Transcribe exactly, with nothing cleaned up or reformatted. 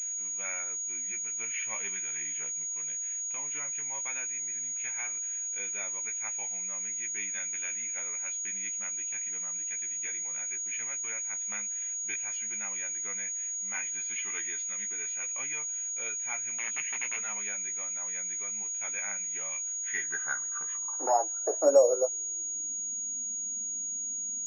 و یه مقدار شائبه داره ایجاد میکنه. تا اونجا هم که ما بلدیم میدونیم که هر در واقع تفاهم نامه بین المللی قرار هست بین یک مملکتی و مملکت دیگری منعقد بشود، باید حتما به تصویب نمایندگان مجلس شورای اسلامی برسد. آیا طرح موضوع شده با نمایندگان؟ نمایندگان مطلعن یا خیر؟ بفرمایید. خوش بله. بسم الله الرحمن